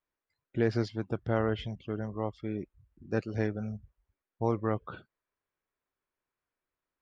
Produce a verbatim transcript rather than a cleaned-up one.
Places within the parish include Roffey, Littlehaven, Holbrook.